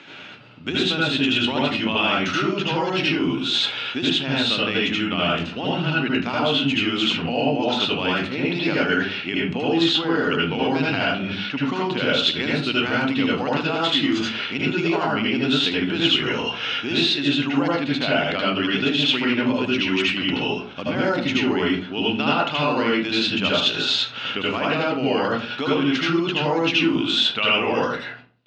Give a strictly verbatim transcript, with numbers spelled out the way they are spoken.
This message is brought to you by True Torah Jews. This past Sunday, June ninth, one hundred thousand Jews from all walks of life came together in Foley Square in Lower Manhattan to protest against the drafting of Orthodox youth into the army in the state of Israel. This is a direct attack on the religious freedom of the Jewish people. American Jewry will not tolerate this injustice. To find out more, go to True Torah Jews dot org.